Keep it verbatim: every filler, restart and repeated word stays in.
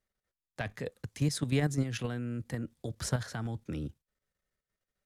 tak tie sú viac než len ten obsah samotný.